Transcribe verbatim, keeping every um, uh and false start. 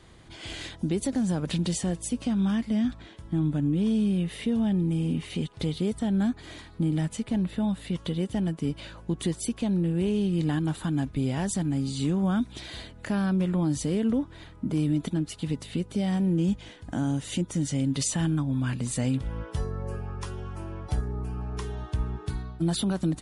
Betsaka ny zavatra ndresantsika maly a momba ny hoe feoan'ny fieritreretana, ny ilantsika ny feoan'ny fieritreretana dia ohatrantsika ny hoe ilana fanabeazana izy io a, ka mialohan'izay aloha dia entina amintsika vetivety a ny uh, fintin'izay ndresana ho maly izay. Nasongadina